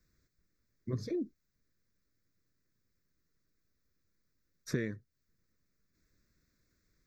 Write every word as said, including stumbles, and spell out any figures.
No sé. Sí.